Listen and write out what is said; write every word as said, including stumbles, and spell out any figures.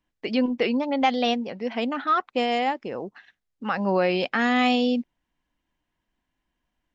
Tự dưng tự dưng nhắc đến Đan Len thì tôi thấy nó hot ghê á, kiểu mọi người ai